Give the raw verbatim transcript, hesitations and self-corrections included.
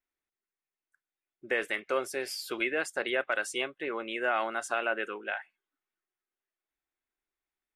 Desde entonces, su vida estaría para siempre unida a una sala de doblaje.